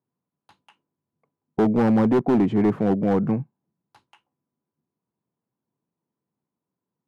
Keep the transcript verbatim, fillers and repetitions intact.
Ogún ọmọdé kò lè ṣeré fún ogún ọdún.